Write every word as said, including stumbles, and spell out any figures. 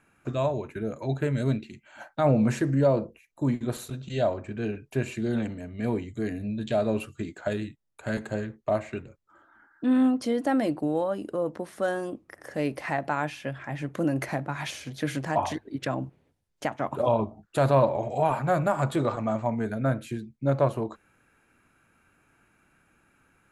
知道，我觉得 OK 没问题。那我们是不是要雇一个司机啊？我觉得这十个人里面没有一个人的驾照是可以开开开巴士的。嗯，其实在美国，呃，不分可以开巴士还是不能开巴士，就是它只有啊。一张驾照。哦，驾照哦，哇，那那这个还蛮方便的。那其实那到时候